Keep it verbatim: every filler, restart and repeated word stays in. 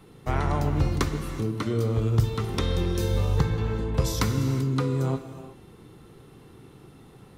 Found for good.